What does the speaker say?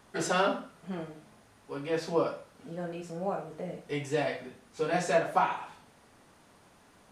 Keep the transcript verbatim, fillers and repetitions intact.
Huh? Hmm. Well, guess what? You're going to need some water with that. Exactly. So that's at a five.